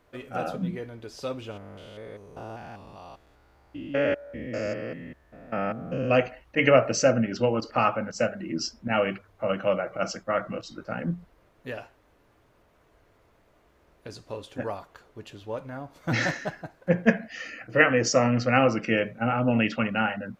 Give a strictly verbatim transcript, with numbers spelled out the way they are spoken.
That's um, when you get into subgenre. Uh, yeah. Uh, like, think about the seventies. What was pop in the seventies? Now we'd probably call that classic rock most of the time. Yeah. As opposed to rock, which is what now? Apparently songs when I was a kid, and I'm only twenty-nine, and